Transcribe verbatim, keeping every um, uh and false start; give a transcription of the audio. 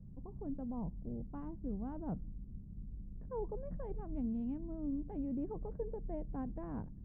เขาก็ควรจะบอกกูป่ะหรือว่าแบบเขาก็ไม่เคยทำอย่างนี้ไงมึงแต่อยู่ดีเขาก็ขึ้นสเตตัสอะ